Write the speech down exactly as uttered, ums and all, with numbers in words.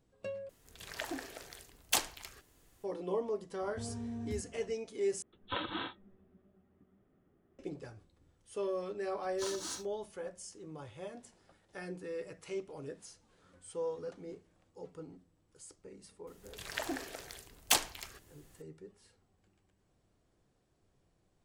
For the normal guitars, is adding is them. So now I have small frets in my hand and uh, a tape on it. So let me open a space for that and tape it.